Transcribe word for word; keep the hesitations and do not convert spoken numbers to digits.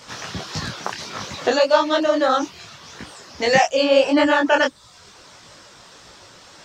Talagang ano no, nila, eh, inananta na